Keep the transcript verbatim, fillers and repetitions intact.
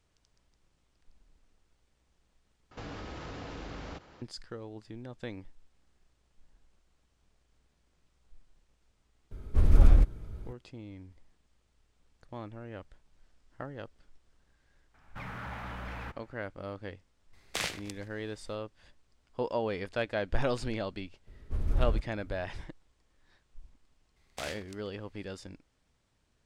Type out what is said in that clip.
Scroll will do nothing. fourteen. Come on, hurry up. Hurry up. Oh crap, okay. We need to hurry this up. Oh, oh wait, if that guy battles me, I'll be... That'll be kinda bad. I really hope he doesn't.